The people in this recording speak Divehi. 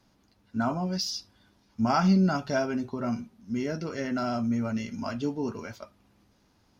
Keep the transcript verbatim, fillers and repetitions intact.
ނަމަވެސް މާހިންއާ ކައިވެނި ކުރަން މިއަދު އޭނާއަށް މިވަނީ މަޖުބޫރުވެފަ